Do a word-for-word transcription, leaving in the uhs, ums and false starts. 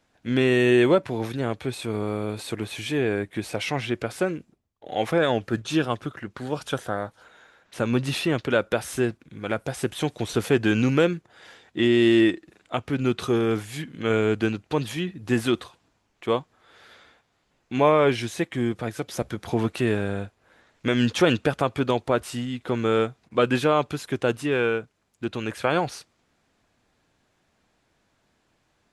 Mais ouais, pour revenir un peu sur, euh, sur le sujet, euh, que ça change les personnes, en fait, on peut dire un peu que le pouvoir, tu vois, ça, ça modifie un peu la percep- la perception qu'on se fait de nous-mêmes et un peu notre vue, euh, de notre point de vue des autres, tu vois. Moi, je sais que, par exemple, ça peut provoquer euh, même, tu vois, une perte un peu d'empathie, comme, euh, bah déjà un peu ce que t'as dit euh, de ton expérience.